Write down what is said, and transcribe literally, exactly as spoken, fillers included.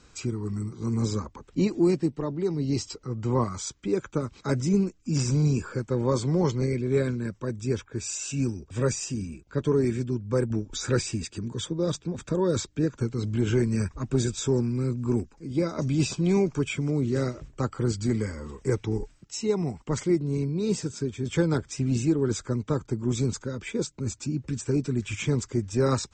на Запад. И у этой проблемы есть два аспекта. Один из них — это возможная или реальная поддержка сил в России, которые ведут борьбу с российским государством. Второй аспект — это сближение оппозиционных групп. Я объясню, почему я так разделяю эту тему. В последние месяцы чрезвычайно активизировались контакты грузинской общественности и представителей чеченской диаспоры